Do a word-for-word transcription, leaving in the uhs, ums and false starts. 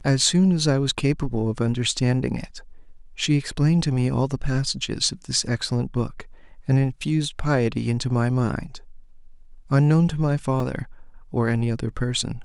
As soon as I was capable of understanding it, she explained to me all the passages of this excellent book, and infused piety into my mind. Unknown to my father, or any other person,